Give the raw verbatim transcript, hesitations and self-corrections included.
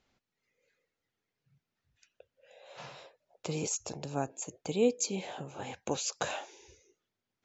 триста двадцать третий выпуск